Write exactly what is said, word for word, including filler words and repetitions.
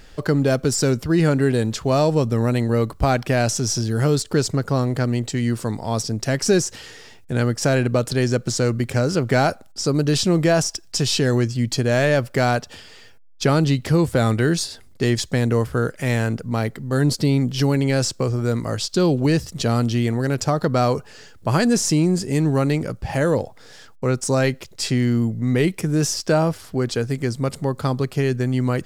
Welcome to episode three hundred twelve of the Running Rogue podcast. This is your host, Chris McClung, coming to you from Austin, Texas. And I'm excited about today's episode because I've got some additional guests to share with you today. I've got John G co-founders, Dave Spandorfer and Mike Bernstein, joining us. Both of them are still with John G, and we're going to talk about behind the scenes in running apparel, what it's like to make this stuff, which I think is much more complicated than you might